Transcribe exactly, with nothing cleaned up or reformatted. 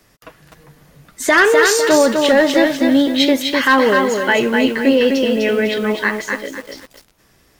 Zan restored Joseph Meach's powers by recreating the original accident.